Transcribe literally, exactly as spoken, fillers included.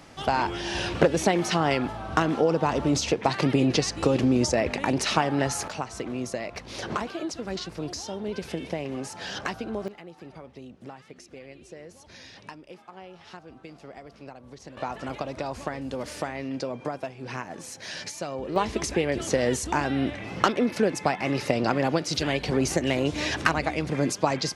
That, but at the same time, I'm all about it being stripped back and being just good music and timeless classic music. I get inspiration from so many different things. I think more than anything, probably life experiences. Um, if I haven't been through everything that I've written about, then I've got a girlfriend or a friend or a brother who has. So life experiences, um, I'm influenced by anything. I mean, I went to Jamaica recently and I got influenced by just